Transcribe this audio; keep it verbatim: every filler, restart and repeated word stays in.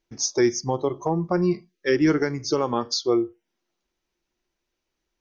States Motor Company e riorganizzò la Maxwell.